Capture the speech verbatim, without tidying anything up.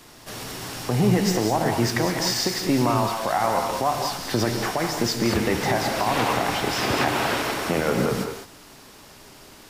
When he hits the water, he's going sixty miles per hour plus, which is like twice the speed that they test auto crashes at. You know, the